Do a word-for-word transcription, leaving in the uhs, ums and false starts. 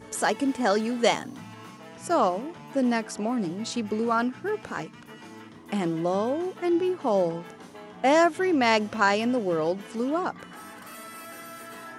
I can tell you then." So the next morning she blew on her pipe, and lo and behold, every magpie in the world flew up.